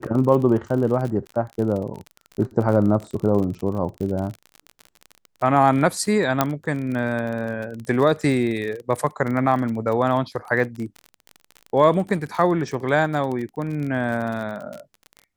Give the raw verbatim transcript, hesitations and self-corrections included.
كمان برضه بيخلي الواحد يرتاح كده ويكتب حاجة لنفسه كده وينشرها وكده يعني. انا عن نفسي انا ممكن آه، دلوقتي بفكر ان انا اعمل مدونة وانشر الحاجات دي، وممكن تتحول لشغلانة ويكون آه،